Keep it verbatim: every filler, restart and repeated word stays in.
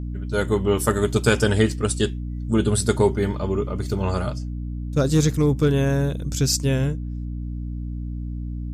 Kdyby to jako byl fakt jako to je ten hit, prostě kvůli tomu si to koupím a budu, abych to mohl hrát. To já ti řeknu úplně přesně.